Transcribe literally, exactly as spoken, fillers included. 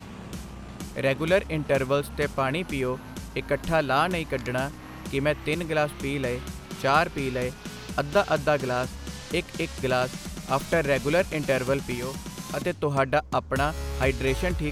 regular ਇੰਟਰਵਲਸ 'ਤੇ ਪਾਣੀ ਪੀਓ, ਇਕੱਠਾ ਲਾਹ ਨਹੀਂ ਕੱਢਣਾ ਕਿ ਮੈਂ ਤਿੰਨ ਗਲਾਸ ਪੀ ਲਏ, ਚਾਰ ਪੀ ਲਏ, ਅੱਧਾ ਅੱਧਾ ਗਲਾਸ, ਇੱਕ ਇੱਕ ਗਲਾਸ ਆਫਟਰ ਰੈਗੂਲਰ ਇੰਟਰਵਲ ਪੀਓ ਅਤੇ ਤੁਹਾਡਾ ਆਪਣਾ ਹਾਈਡ੍ਰੇਸ਼ਨ ਠੀਕ